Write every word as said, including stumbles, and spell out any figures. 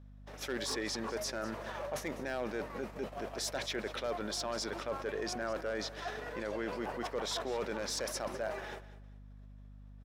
through the season, but um, I think now the, the, the, the stature of the club and the size of the club that it is nowadays, you know, we, we've, we've got a squad and a setup that